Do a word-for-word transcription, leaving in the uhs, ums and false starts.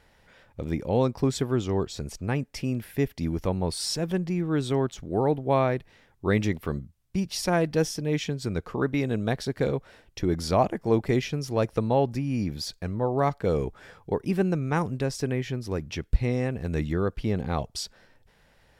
of the all-inclusive resort since nineteen fifty, with almost seventy resorts worldwide, ranging from beachside destinations in the Caribbean and Mexico to exotic locations like the Maldives and Morocco, or even the mountain destinations like Japan and the European Alps.